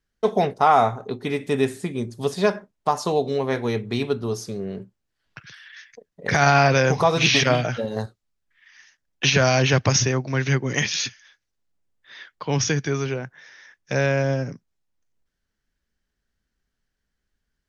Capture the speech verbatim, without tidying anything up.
eu contar, eu queria entender o seguinte: você já passou alguma vergonha bêbado, assim, Cara, por causa de já, bebida? já, já passei algumas vergonhas. Com certeza já. É,